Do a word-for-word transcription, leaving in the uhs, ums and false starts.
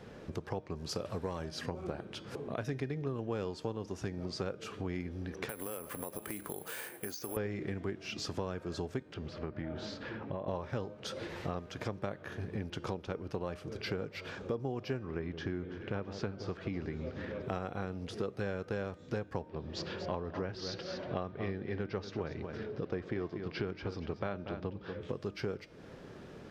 the problems that arise from that. I think in England and Wales, one of the things that we can learn from other people is the way in which survivors or victims of abuse are, are helped um, to come back into contact with the life of the church, but more generally to, to have a sense of healing uh, and that their their their problems are addressed um, in, in a just way, that they feel that the church hasn't abandoned them, but the church